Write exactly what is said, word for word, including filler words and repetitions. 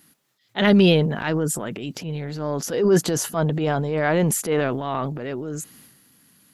And I mean, I was like eighteen years old, so it was just fun to be on the air. I didn't stay there long, but it was